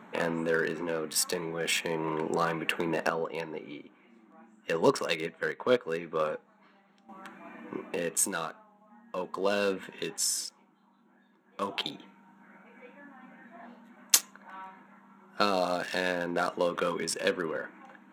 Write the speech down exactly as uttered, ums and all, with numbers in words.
and there is no distinguishing line between the L and the E. It looks like it very quickly, but it's not Oklev, it's Oki. Uh, and that logo is everywhere.